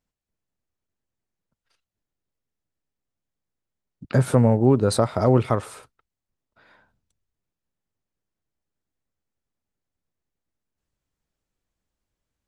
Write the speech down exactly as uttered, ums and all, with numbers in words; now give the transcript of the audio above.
اف موجودة صح، اول حرف.